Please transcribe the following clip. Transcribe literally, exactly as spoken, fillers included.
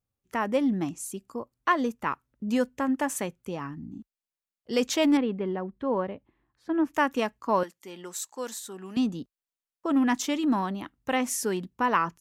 del Messico all'età di ottantasette anni. Le ceneri dell'autore sono state accolte lo scorso lunedì con una cerimonia presso il Palazzo